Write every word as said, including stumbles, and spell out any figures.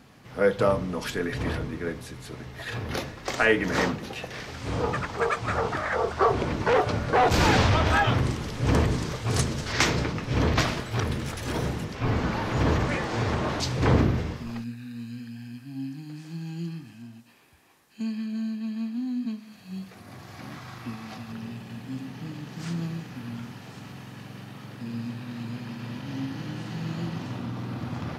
Heute Abend noch stelle ich dich an die Grenze zurück. Eigenhändig.